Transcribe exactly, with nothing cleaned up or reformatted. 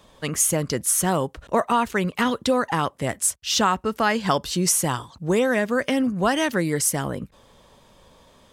scented soap, or offering outdoor outfits, Shopify helps you sell. Wherever and whatever you're selling,